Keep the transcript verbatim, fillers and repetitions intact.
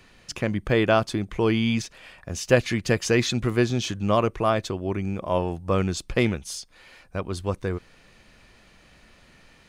can be paid out to employees, and statutory taxation provisions should not apply to awarding of bonus payments. That was what they were.